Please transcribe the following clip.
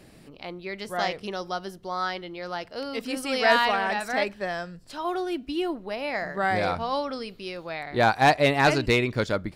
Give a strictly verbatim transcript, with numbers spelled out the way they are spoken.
and you're just right. like, you know, Love is Blind, and you're like, oh, if you see red flags, take them. Totally be aware. Right. Yeah. Totally be aware. Yeah. And as and, a dating coach, I'd be